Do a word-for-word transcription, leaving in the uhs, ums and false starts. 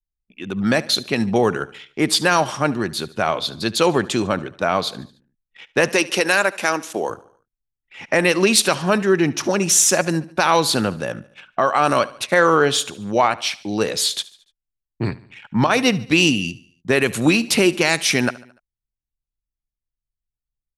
the Mexican border, it's now hundreds of thousands. It's over two hundred thousand that they cannot account for. And at least one hundred twenty-seven thousand of them are on a terrorist watch list. Hmm. Might it be that if we take action